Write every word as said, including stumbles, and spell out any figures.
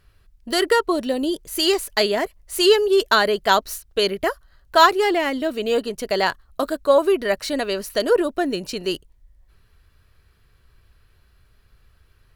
దుర్గాపూర్లోని CSIR CMERI corps పేరిట కార్యాలయాల్లో వినియోగించగల ఒక కోవిడ్ రక్షణ వ్యవస్థను రూపొందించింది.